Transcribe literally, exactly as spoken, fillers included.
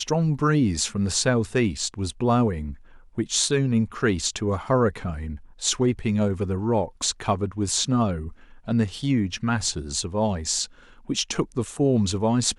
A strong breeze from the southeast was blowing, which soon increased to a hurricane, sweeping over the rocks covered with snow and the huge masses of ice, which took the forms of icebergs.